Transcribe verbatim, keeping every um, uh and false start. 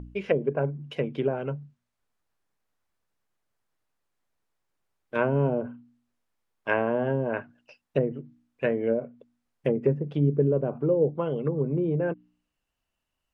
ที่แข่งไปตามแข่งกีฬาเนาะอ่าอ่าแข่งแข่งแข่งเจ็ตสกีเป็นระดับโลกมั่งนู่นนี่นั่น